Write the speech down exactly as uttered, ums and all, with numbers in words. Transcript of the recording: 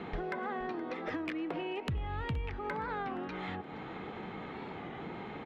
हुआ, हमें भी प्यार हुआ।